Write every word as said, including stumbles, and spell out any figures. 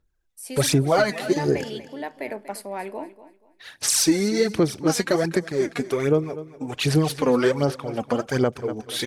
Sí se Pues escuchó igual como una que película, pero pasó algo. sí, pues básicamente que, que tuvieron muchísimos problemas con la parte de la producción.